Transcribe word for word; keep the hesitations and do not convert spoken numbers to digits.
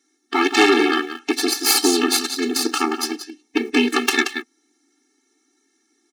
Ideally, it is the smallest municipality in Devon County.